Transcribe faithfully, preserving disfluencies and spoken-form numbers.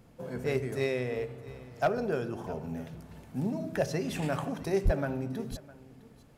Este, hablando de Duhovne, nunca se hizo un ajuste de esta magnitud